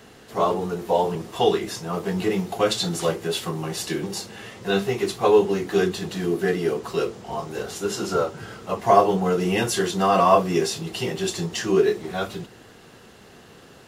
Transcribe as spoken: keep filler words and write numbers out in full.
problem involving pulleys. Now, I've been getting questions like this from my students, and I think it's probably good to do a video clip on this. This is a, a problem where the answer is not obvious and you can't just intuit it. You have to